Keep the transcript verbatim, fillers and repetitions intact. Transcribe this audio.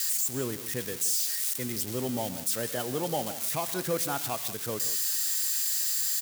really pivots in these little moments, right? That little moment. Talk to the coach, not talk to the coach.